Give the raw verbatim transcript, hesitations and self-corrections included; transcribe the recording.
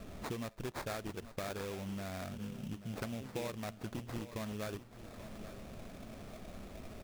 sono attrezzati per fare un, diciamo, un format P G con i vari